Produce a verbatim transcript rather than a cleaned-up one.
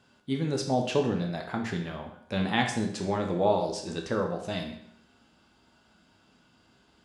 Even the small children in that country know that an accident to one of the walls is a terrible thing.